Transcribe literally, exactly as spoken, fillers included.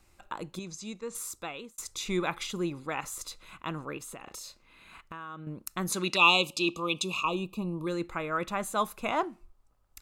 gives you the space to actually rest and reset. Um, and so we dive deeper into how you can really prioritize self-care